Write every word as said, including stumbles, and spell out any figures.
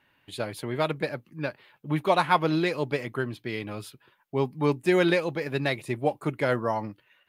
So, so we've had a bit of, no, we've got to have a little bit of Grimsby in us. We'll we'll do a little bit of the negative. What could go wrong?